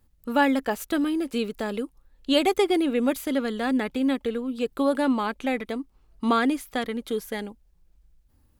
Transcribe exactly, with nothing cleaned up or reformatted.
వాళ్ళ కష్టమైన జీవితాలు, ఎడతెగని విమర్శల వల్ల నటీనటులు ఎక్కువగా మాట్లాడటం మానేస్తారని చూసాను.